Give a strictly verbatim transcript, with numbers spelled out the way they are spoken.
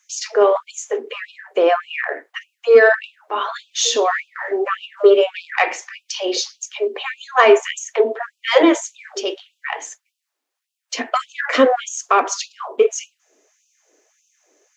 obstacle is the fear of failure, the fear of falling short or not meeting your expectations can paralyze us and prevent us from taking risks. To overcome this obstacle, it's